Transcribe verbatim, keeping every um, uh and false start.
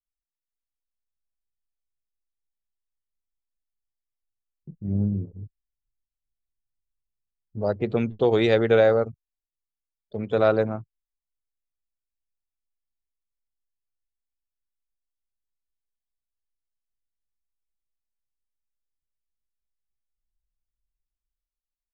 हम्म। बाकी तुम तो हो ही हैवी ड्राइवर, तुम चला लेना।